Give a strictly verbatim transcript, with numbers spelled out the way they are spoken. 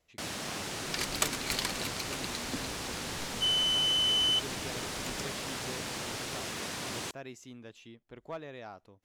Arrestare i sindaci per quale reato?